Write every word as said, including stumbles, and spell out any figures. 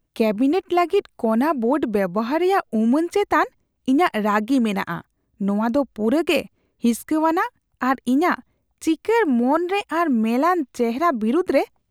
Cabinet ᱞᱟᱹᱜᱤᱫ ᱠᱚᱱᱟ board ᱵᱮᱣᱦᱟᱨ ᱨᱮᱭᱟᱜ ᱩᱢᱟᱹᱱ ᱪᱮᱛᱟᱱ ᱤᱧᱟᱹᱜ ᱨᱟᱹᱜᱤ ᱢᱮᱱᱟᱜᱼᱟ ᱾ ᱱᱚᱶᱟ ᱫᱚ ᱯᱩᱨᱟᱹᱜᱮ ᱦᱤᱸᱥᱠᱟᱣᱟᱱᱟᱜ ᱟᱨ ᱤᱧᱟᱹᱜ ᱪᱤᱠᱟᱹᱲ ᱢᱚᱱᱨᱮ ᱟᱨ ᱢᱮᱞᱟᱱ ᱪᱮᱦᱨᱟ ᱵᱤᱨᱩᱫᱷ ᱨᱮ ᱾